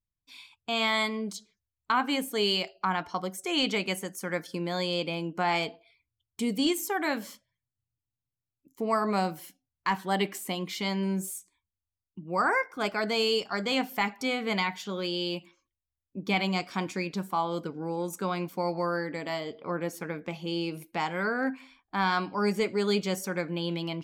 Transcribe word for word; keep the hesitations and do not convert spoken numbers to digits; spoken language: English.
And obviously on a public stage, I guess it's sort of humiliating, but do these sort of form of athletic sanctions work? Like, are they are they effective in actually getting a country to follow the rules going forward, or to or to sort of behave better? Um, or is it really just sort of naming and